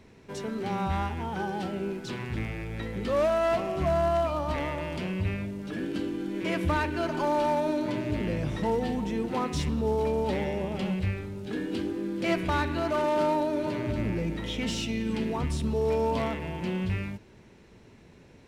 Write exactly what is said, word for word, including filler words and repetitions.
Tonight, oh, if I could only hold you once more, if I could only kiss you once more.